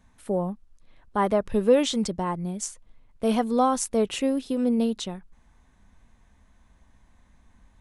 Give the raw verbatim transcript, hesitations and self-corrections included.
For, by their perversion to badness, they have lost their true human nature.